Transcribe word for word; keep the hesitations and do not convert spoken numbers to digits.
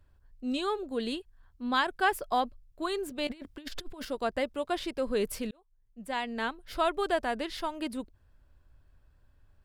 নিয়মগুলি Marcus of কুইন্সবেরির পৃষ্ঠপোষকতায় প্রকাশিত হয়েছিল, যার নাম সর্বদা তাদের সঙ্গে যুক্ত।